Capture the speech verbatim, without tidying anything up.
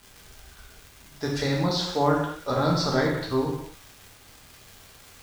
The famous fault runs right through